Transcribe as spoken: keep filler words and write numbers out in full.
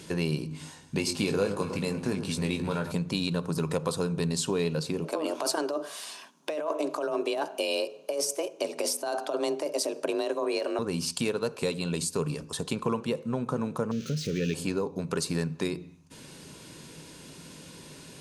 de, de izquierda del continente, del kirchnerismo en Argentina, pues de lo que ha pasado en Venezuela, así de lo que ha venido pasando. Pero en Colombia, eh, este, el que está actualmente, es el primer gobierno de izquierda que hay en la historia. O sea, aquí en Colombia nunca, nunca, nunca se había elegido un presidente